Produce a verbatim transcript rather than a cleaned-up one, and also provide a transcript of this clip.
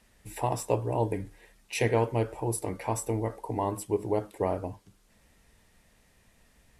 Faster browsing. Check out my post on custom web commands with WebDriver.